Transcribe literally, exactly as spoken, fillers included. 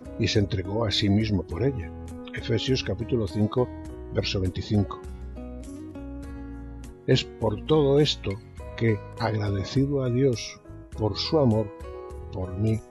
y se entregó a sí mismo por ella. Efesios capítulo cinco, verso veinticinco. Es por todo esto que, agradecido a Dios por su amor por mí,